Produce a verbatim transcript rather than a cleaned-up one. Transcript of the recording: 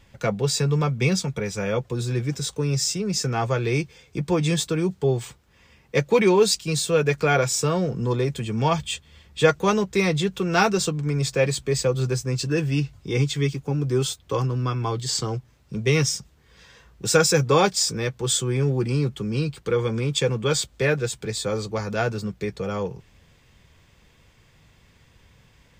acabou sendo uma bênção para Israel, pois os levitas conheciam e ensinavam a lei e podiam instruir o povo. É curioso que em sua declaração no leito de morte, Jacó não tenha dito nada sobre o ministério especial dos descendentes de Levi, e a gente vê que como Deus torna uma maldição em bênção. Os sacerdotes, né, possuíam o Urim e o Tumim, que provavelmente eram duas pedras preciosas guardadas no peitoral